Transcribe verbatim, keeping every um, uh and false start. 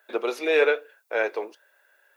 da brasileira, é, então